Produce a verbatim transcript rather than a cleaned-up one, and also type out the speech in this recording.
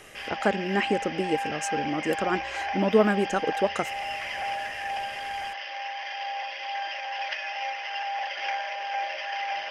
أقل من ناحية طبية في العصور الماضية. طبعا الموضوع ما بيتوقف